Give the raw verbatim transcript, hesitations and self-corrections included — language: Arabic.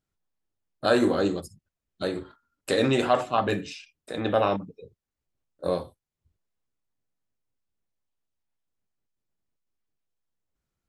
ايوه ايوه ايوه، كاني هرفع بنش، كاني بلعب. اه.